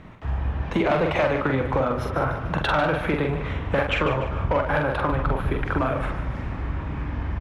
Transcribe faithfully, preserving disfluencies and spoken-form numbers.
The other category of gloves are the tighter fitting, natural or anatomical fit glove.